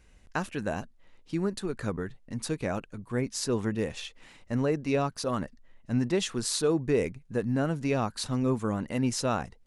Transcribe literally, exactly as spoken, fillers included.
After that, he went to a cupboard and took out a great silver dish, and laid the ox on it, and the dish was so big that none of the ox hung over on any side.